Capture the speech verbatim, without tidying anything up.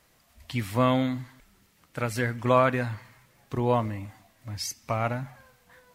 que vão trazer glória para o homem, mas para